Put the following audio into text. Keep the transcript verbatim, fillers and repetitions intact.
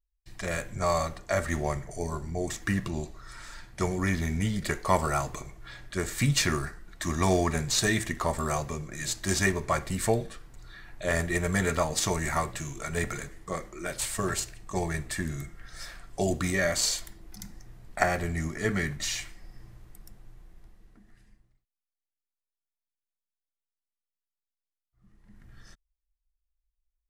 that not everyone or most people don't really need a cover album. The feature to load and save the cover album is disabled by default, and in a minute I'll show you how to enable it. But let's first go into O B S, add a new image,